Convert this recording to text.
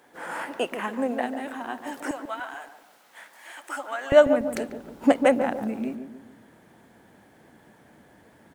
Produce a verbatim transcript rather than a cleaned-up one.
อีกครั้งหนึ่งได้ไหมคะเผื่อว่าเผื่อว่าเรื่องมันจะไม่เป็นแบบนี้